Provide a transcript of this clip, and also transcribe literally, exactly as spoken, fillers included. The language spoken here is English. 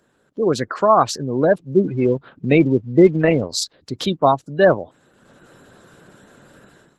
There was a cross in the left boot heel made with big nails to keep off the devil.